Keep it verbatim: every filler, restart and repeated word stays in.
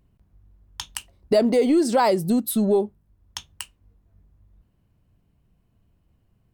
Dem dey use rice do tuwo.